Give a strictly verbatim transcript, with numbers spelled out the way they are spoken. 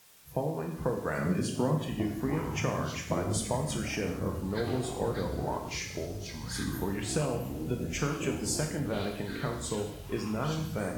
The following program is brought to you free of charge by the sponsorship of Novus Ordo Watch. See for yourself that the Church of the Second Vatican Council is not in fact